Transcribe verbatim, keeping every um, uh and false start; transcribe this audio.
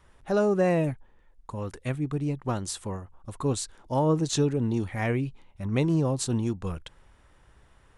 "Hello there!" called everybody at once, for, of course, all the children knew Harry, and many also knew Bert.